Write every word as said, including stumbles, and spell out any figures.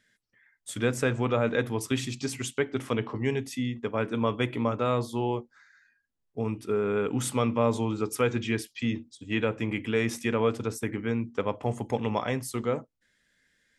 Zu der Zeit wurde halt Edwards richtig disrespected von der Community. Der war halt immer weg, immer da so. Und äh, Usman war so dieser zweite G S P. So, jeder hat den geglaced, jeder wollte, dass der gewinnt. Der war Pound for Pound Nummer eins sogar.